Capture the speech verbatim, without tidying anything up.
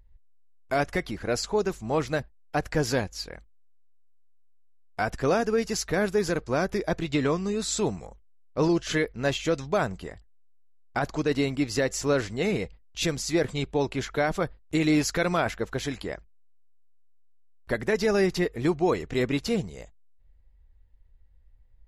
От каких расходов можно отказаться? Откладывайте с каждой зарплаты определенную сумму, лучше на счет в банке. Откуда деньги взять сложнее, чем с верхней полки шкафа или из кармашка в кошельке. Когда делаете любое приобретение,